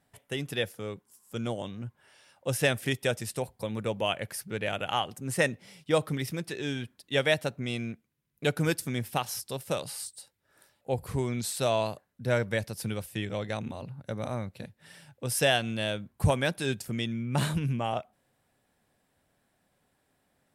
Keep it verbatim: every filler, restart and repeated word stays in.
är inte det för, för någon. Och sen flyttade jag till Stockholm och då bara exploderade allt. Men sen, jag kom liksom inte ut, jag vet att min, jag kom ut för min faster först. Och hon sa, det har jag vetat som du var fyra år gammal. Jag bara, ah, okej. Okay. Och sen eh, kom jag inte ut för min mamma.